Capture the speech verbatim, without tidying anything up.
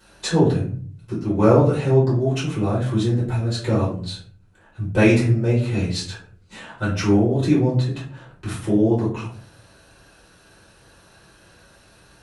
told him that the well that held the water of life was in the palace gardens, and bade him make haste and draw what he wanted before the clock.